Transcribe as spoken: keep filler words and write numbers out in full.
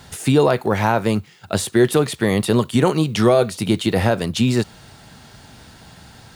feel like we're having a spiritual experience. And look, you don't need drugs to get you to heaven. Jesus